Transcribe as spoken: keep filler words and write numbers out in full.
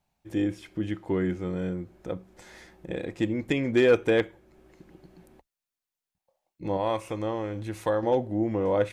ter esse tipo de coisa, né? Tá, é, queria entender até. Nossa, não, de forma alguma. Eu acho